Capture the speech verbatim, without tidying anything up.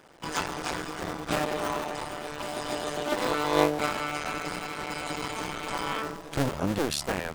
To understand